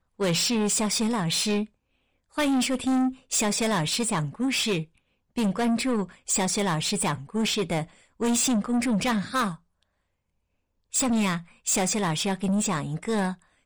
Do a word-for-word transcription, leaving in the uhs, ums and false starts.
我是小雪老师，欢迎收听小雪老师讲故事，并关注小雪老师讲故事的微信公众账号。下面啊，小雪老师要给你讲一个